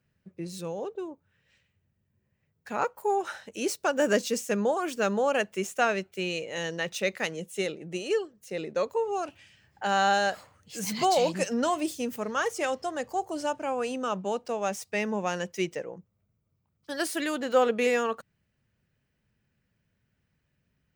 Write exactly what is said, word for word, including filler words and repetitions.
epizodu kako ispada da će se možda morati staviti na čekanje cijeli deal, cijeli dogovor, uh, zbog novih informacija o tome koliko zapravo ima botova, spamova na Twitteru. Onda su ljudi dole bili ono